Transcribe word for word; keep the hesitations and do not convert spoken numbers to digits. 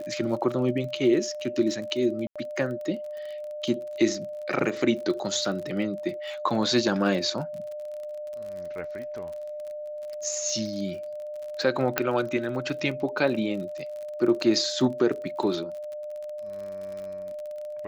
es que no me acuerdo muy bien qué es, que utilizan que es muy picante, que es refrito constantemente. ¿Cómo se llama eso? Mm, refrito. Sí, o sea, como que lo mantienen mucho tiempo caliente, pero que es súper picoso. Mm,